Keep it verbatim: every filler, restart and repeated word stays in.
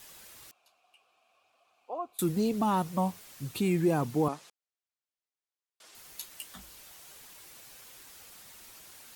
otu n'ime anọ nke iri abụọ